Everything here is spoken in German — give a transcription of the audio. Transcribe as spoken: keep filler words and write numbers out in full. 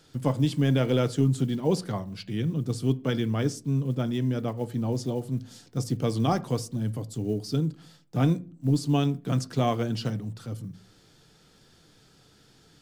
einfach nicht mehr in der Relation zu den Ausgaben stehen. Und das wird bei den meisten Unternehmen ja darauf hinauslaufen, dass die Personalkosten einfach zu hoch sind. Dann muss man ganz klare Entscheidungen treffen.